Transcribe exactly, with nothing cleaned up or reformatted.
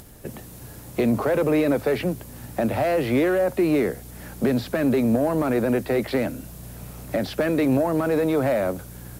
incredibly inefficient, and has year after year been spending more money than it takes in. And spending more money than you have